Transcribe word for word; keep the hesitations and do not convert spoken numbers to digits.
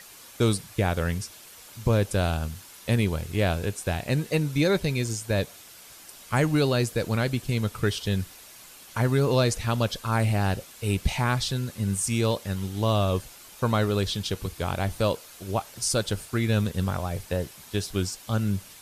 those gatherings. But um, anyway, yeah, it's that. And and the other thing is, is that I realized that when I became a Christian, I realized how much I had a passion and zeal and love for my relationship with God. I felt what, such a freedom in my life that just was un,